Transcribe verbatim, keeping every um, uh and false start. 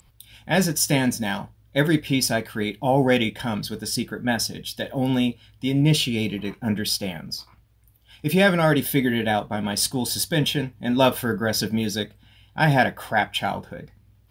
As it stands now, every piece I create already comes with a secret message that only the initiated understands. If you haven't already figured it out by my school suspension and love for aggressive music, I had a crap childhood.